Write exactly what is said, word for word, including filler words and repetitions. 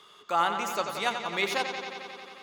ਕਾਨ ਦੀ ਸਬਜ਼ੀਆਂ ਹਮੇਸ਼ਾ